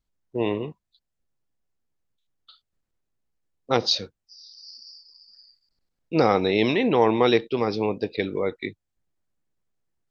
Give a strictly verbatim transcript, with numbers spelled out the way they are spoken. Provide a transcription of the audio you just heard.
হুম। আচ্ছা। না না, এমনি নর্মাল একটু মাঝে মধ্যে খেলবো আর কি।